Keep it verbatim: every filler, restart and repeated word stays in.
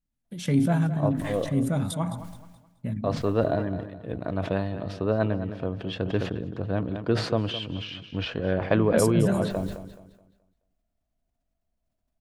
شايفاها اصل شايفاها صح يعني. اصل ده انمي، انا فاهم، اصل ده انمي فمش هتفرق، انت فاهم القصة مش مش مش حلوة بس قوي بس ده وعشان